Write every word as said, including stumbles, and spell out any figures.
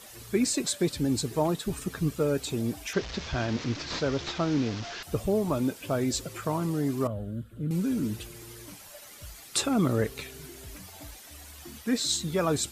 B six vitamins are vital for converting tryptophan into serotonin, the hormone that plays a primary role in mood. Turmeric. This yellow